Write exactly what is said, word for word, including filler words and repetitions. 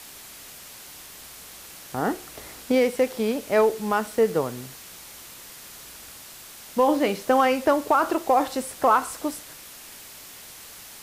Tá? E esse aqui é o Macedônio. Bom, gente, então aí estão quatro cortes clássicos